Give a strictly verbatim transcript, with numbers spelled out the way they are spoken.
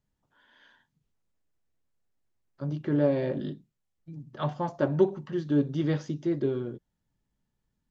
Tandis que la- en France, tu as beaucoup plus de diversité de,